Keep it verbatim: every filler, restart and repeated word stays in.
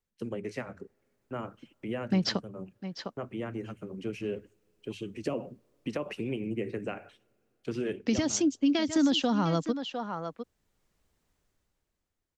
这么一个价格。那比亚迪没错，它可能，没错，那比亚迪它可能就是就是比较比较平民一点，现在就是要买。比较幸，应该这么说好了，不